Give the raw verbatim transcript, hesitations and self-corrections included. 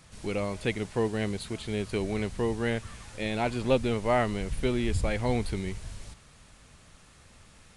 with um, taking a program and switching it into a winning program. And I just love the environment. Philly is like home to me.